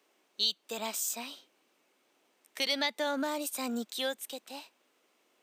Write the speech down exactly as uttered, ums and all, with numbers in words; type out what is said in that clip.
いってらっしゃい。車とおまわりさんに気をつけて。